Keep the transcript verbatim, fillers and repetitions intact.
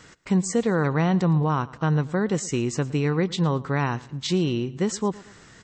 Consider a random walk on the vertices of the original graph G. This will